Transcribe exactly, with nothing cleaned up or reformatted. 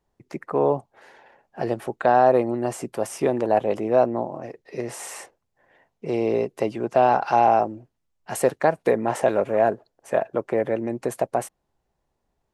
Político, al enfocar en una situación de la realidad, ¿no? E- Es, eh, te ayuda a acercarte más a lo real, o sea, lo que realmente está pasando.